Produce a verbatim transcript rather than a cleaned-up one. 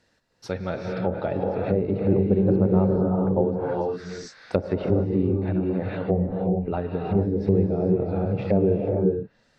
sag ich mal, drauf geil ist, so, hey, ich will unbedingt, dass mein Name raus ist, dass ich irgendwie, keine Ahnung, rum, rum bleibe. Mir ist es so egal, also ich sterbe,